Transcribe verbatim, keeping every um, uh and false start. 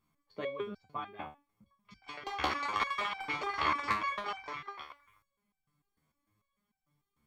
Stay with us to find out.